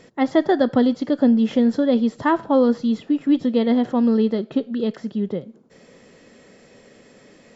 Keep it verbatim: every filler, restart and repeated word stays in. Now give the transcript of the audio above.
I cited the political conditions so that his tough policies which we together have formulated could be executed.